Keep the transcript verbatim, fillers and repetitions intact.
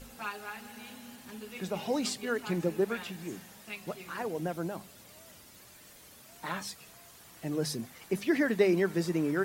Because the Holy Spirit can deliver to you what I will never know. Ask and listen. If you're here today and you're visiting and you're